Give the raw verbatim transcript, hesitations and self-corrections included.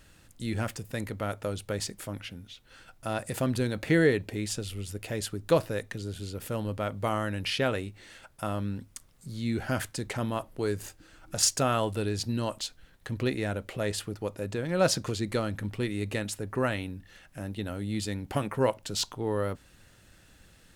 you have to think about those basic functions. Uh, if I'm doing a period piece, as was the case with Gothic, because this is a film about Byron and Shelley, um, you have to come up with a style that is not completely out of place with what they're doing, unless of course you're going completely against the grain and, you know, using punk rock to score a